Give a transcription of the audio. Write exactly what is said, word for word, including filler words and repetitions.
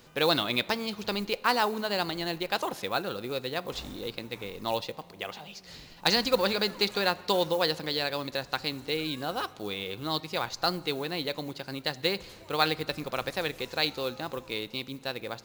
Pero bueno, en España es justamente a la una de la mañana del día catorce, ¿vale? Os lo digo desde ya, por si hay gente que no lo sepa, pues ya lo sabéis. Así que chicos, pues básicamente esto era todo. Vaya a ya acabo de meter a esta gente y nada, pues una noticia bastante buena y ya con muchas ganitas de probar el G T A cinco para P C, a ver qué trae todo el tema, porque tiene pinta de que va a estar